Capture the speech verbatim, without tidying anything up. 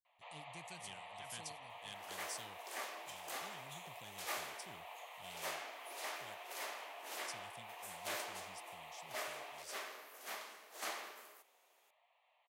Oh, defensive, you know, defensive, and, and so uh, you know, he can play left field too. Um, but so I think you know, that's where he's playing shortstop. Is